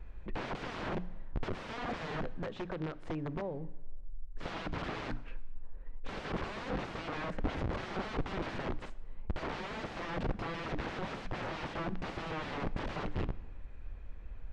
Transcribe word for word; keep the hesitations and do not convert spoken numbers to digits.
that she could not see the ball.